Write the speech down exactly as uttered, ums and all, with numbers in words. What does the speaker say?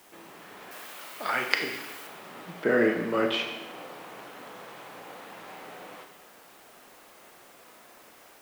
I could very much